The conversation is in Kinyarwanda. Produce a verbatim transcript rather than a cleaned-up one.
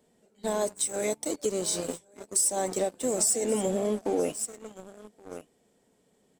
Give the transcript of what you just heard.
ntacyo yategereje mu gusangira byose n'umuhungu we.